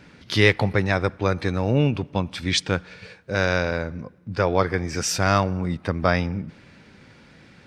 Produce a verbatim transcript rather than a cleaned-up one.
que é acompanhada pela Antena um do ponto de vista uh, da organização e também